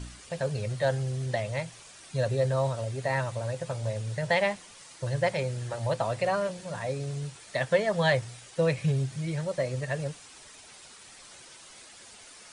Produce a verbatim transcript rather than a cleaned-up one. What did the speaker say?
mấy thử nghiệm trên đàn á, như là piano hoặc là guitar hoặc là mấy cái phần mềm sáng tác á. Còn sáng tác thì mà mỗi tội cái đó lại trả phí ông ơi, tôi thì không có tiền để thử nghiệm.